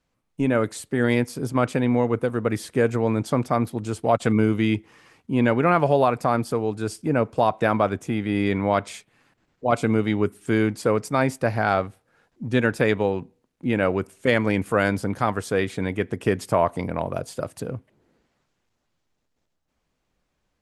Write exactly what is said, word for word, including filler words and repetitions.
you know, experience as much anymore with everybody's schedule. And then sometimes we'll just watch a movie. You know, we don't have a whole lot of time, so we'll just, you know, plop down by the T V and watch watch a movie with food. So it's nice to have dinner table, you know, with family and friends and conversation and get the kids talking and all that stuff too.